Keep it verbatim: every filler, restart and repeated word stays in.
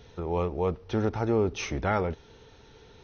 我我就是他就取代了。